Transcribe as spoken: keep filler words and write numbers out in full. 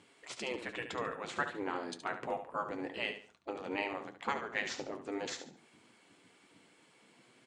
sixteen fifty-two, it was recognized by Pope Urban the eighth under the name of the Congregation of the Mission.